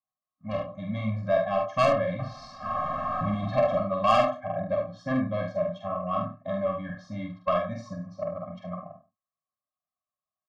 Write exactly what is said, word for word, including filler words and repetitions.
Well, it means that our Trobase, when you touch on the large pad, that will send notes out of channel one, and they'll be received by this synthesizer on channel one.